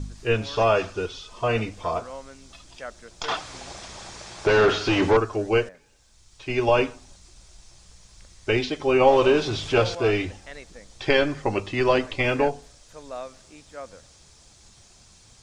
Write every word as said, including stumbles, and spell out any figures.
inside this hiney pot. Romans chapter thirteen. There's the vertical wick tea light. Basically all it is is just a tin from a tea light candle. To love each other.